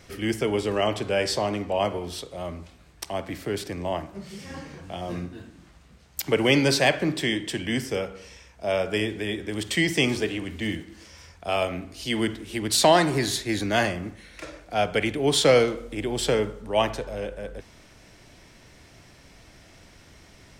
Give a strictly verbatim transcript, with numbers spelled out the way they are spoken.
If Luther was around today signing Bibles, um, I'd be first in line. Um, but when this happened to, to Luther, uh, there, there, there was two things that he would do. Um, he would he would sign his his name, uh, but he'd also he'd also write a, a,